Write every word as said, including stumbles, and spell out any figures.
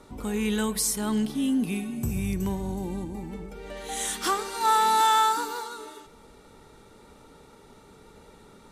記錄上煙與霧。